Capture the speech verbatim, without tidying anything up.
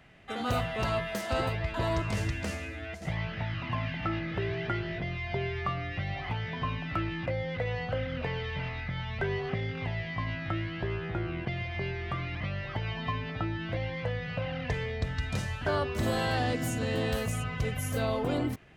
The Mop Up Up Up. The plexus, it's so in